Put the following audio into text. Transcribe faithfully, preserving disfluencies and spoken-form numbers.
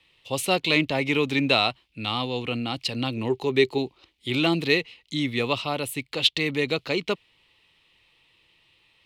ಹೊಸ ಕ್ಲೈಂಟ್ ಆಗಿರೋದ್ರಿಂದ ನಾವ್ ಅವ್ರನ್ನ ಚೆನ್ನಾಗ್ ನೋಡ್ಕೋಬೇಕು, ಇಲ್ಲಾಂದ್ರೆ ಈ ವ್ಯವಹಾರ ಸಿಕ್ಕಷ್ಟೇ ಬೇಗ ಕೈತಪ್